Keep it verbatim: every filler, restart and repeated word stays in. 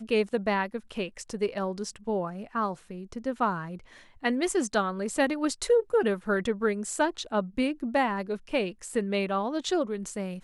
gave the bag of cakes to the eldest boy, Alfie, to divide, and Missus Donnelly said it was too good of her to bring such a big bag of cakes, and made all the children say,